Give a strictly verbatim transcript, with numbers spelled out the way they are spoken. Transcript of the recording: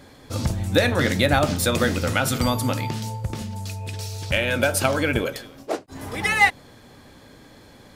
Then we're gonna get out and celebrate with our massive amounts of money. And that's how we're gonna do it.